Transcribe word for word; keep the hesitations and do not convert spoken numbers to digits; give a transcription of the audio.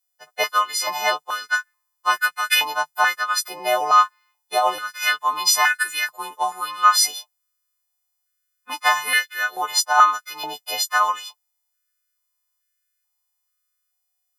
Petollisen helpoilta, vaikka pakenivat taitavasti neulaa ja olivat helpommin särkyviä kuin ohuin lasi. Mitä hyötyä uudesta ammattinimikkeestä oli?